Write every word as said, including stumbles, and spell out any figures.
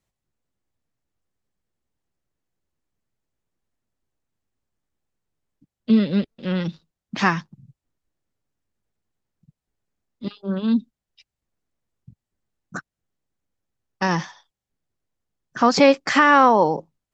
อืมอืมอืมค่ะอืมอ่ะเขาใช้ข้าว